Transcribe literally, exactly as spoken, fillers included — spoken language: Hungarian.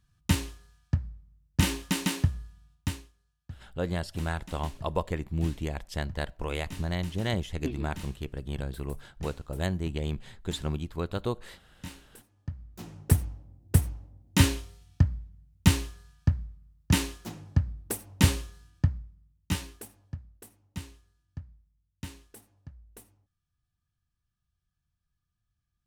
Ladnyánszky Márta, a Bakelit Multi-Art Center projektmenedzsere, és Hegedű Márton képregényrajzoló voltak a vendégeim. Köszönöm, hogy itt voltatok.